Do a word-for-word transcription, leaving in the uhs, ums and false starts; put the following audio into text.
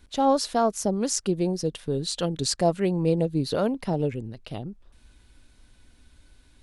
Charles felt some misgivings at first on discovering men of his own color in the camp.